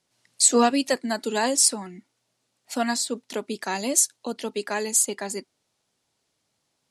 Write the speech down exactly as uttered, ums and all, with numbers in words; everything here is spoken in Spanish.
Su hábitat natural son: zonas subtropicales o tropicales secas de